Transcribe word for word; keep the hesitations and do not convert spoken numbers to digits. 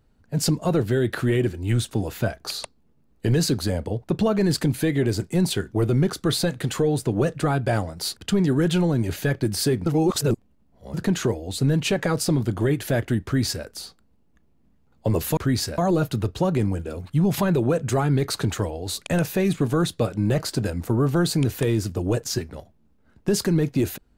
and some other very creative and useful effects. In this example, the plugin is configured as an insert where the mix percent controls the wet-dry balance between the original and the affected signals on the controls, and then check out some of the great factory presets. On the preset far left of the plugin window, you will find the wet-dry mix controls and a phase reverse button next to them for reversing the phase of the wet signal. This can make the effect